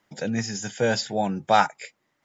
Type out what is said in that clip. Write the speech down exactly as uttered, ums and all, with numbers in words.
and this is the first one back